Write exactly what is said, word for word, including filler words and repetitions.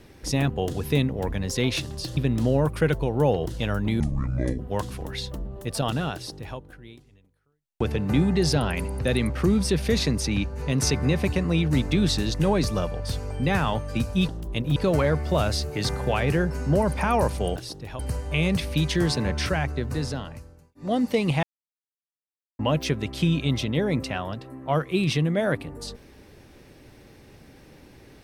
example within organizations, even more critical role in our new workforce. It's on us to help create an with a new design that improves efficiency and significantly reduces noise levels. Now, the e and EcoAir Plus is quieter, more powerful to help, and features an attractive design. One thing has much of the key engineering talent are Asian Americans.